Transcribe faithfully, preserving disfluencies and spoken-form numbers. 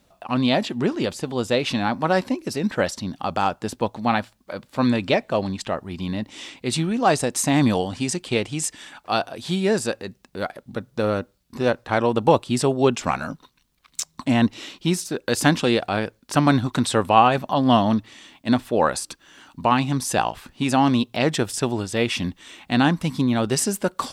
on the edge, really, of civilization. And I, what I think is interesting about this book, when I, from the get-go, when you start reading it, is you realize that Samuel, he's a kid. He's uh, he is, a, but the the title of the book, he's a woods runner, and he's essentially a, someone who can survive alone in a forest by himself. He's on the edge of civilization, and I'm thinking, you know, this is the